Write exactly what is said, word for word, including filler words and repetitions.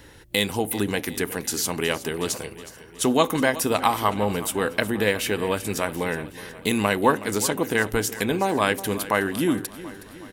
and hopefully make a difference to somebody out there listening. So welcome back to the Aha Moments, where every day I share the lessons I've learned in my work as a psychotherapist and in my life to inspire you